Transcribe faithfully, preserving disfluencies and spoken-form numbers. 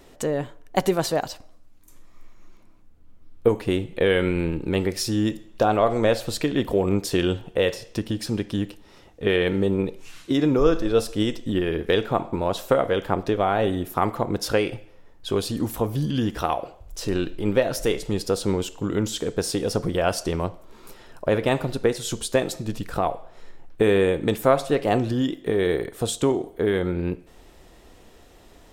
at, at det var svært. Okay, øhm, man kan sige, der er nok en masse forskellige grunde til, at det gik, som det gik. Øh, men et af noget af det, der skete i øh, valgkampen, også før valgkampen, det var, at I fremkom med tre, så at sige, ufravigelige krav til enhver statsminister, som skulle ønske at basere sig på jeres stemmer. Og jeg vil gerne komme tilbage til substansen til de krav. Øh, men først vil jeg gerne lige øh, forstå, øh,